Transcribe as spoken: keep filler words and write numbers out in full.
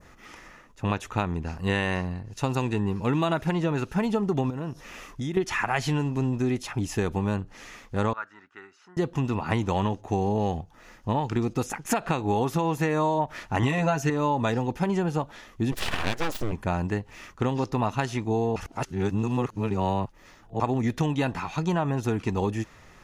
정말 축하합니다. 예. 천성재님, 얼마나 편의점에서, 편의점도 보면은 일을 잘 하시는 분들이 참 있어요. 보면 여러 가지 이렇게 신제품도 많이 넣어놓고, 어, 그리고 또 싹싹하고, 어서오세요, 안녕히 가세요, 막 이런 거 편의점에서 요즘 잘하지 않습니까? 근데 그런 것도 막 하시고, 눈물을, 어, 가보면 유통기한 다 확인하면서 이렇게 넣어주,